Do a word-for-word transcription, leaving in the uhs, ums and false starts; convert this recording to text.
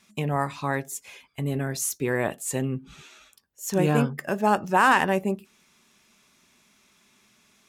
in our hearts and in our spirits. And so I yeah. think about that. And I think